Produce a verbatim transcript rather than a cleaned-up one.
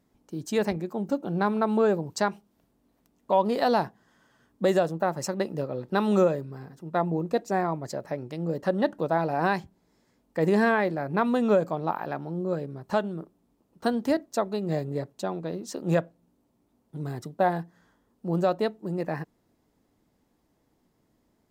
thì chia thành cái công thức là năm, năm mươi và một trăm. Có nghĩa là bây giờ chúng ta phải xác định được là năm người mà chúng ta muốn kết giao mà trở thành cái người thân nhất của ta là ai. Cái thứ hai là năm mươi người còn lại là một người mà thân thân thiết trong cái nghề nghiệp, trong cái sự nghiệp mà chúng ta muốn giao tiếp với người ta.